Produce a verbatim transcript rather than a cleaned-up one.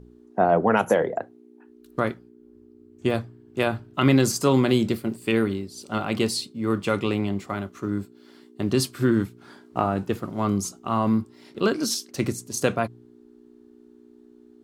uh, we're not there yet. Right. Yeah. Yeah. I mean, there's still many different theories. Uh, I guess you're juggling and trying to prove and disprove uh, different ones. Um, let's take a step back.